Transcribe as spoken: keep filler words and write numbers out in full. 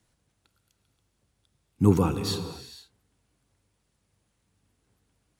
Novalis.